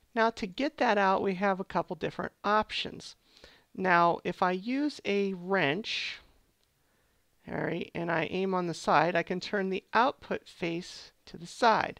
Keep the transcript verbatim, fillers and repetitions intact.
Now to get that out, we have a couple different options. Now if I use a wrench, all right, and I aim on the side, I can turn the output face to the side.